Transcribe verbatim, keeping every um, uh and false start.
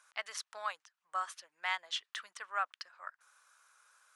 At this point, Buster managed to interrupt her.